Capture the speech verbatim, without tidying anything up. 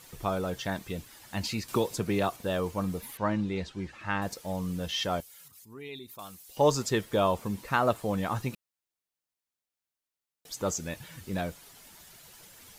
the Polo champion, and she's got to be up there with one of the friendliest we've had on the show. Really fun, positive girl from California. I think, doesn't it? You know,